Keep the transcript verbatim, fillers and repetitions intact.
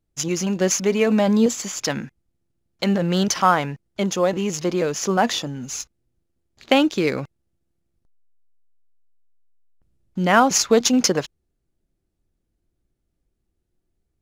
using this video menu system. In the meantime, enjoy these video selections. Thank you. Now switching to the